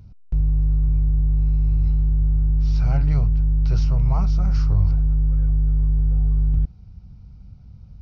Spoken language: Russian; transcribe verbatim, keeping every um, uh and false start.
салют ты с ума сошел